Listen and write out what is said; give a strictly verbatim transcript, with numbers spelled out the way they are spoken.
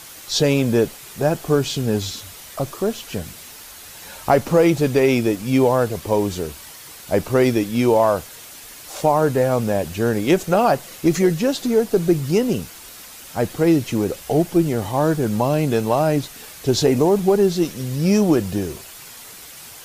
saying that that person is a Christian. I pray today that you aren't a poser. I pray that you are far down that journey. If not, if you're just here at the beginning, I pray that you would open your heart and mind and lives to say, Lord, what is it you would do?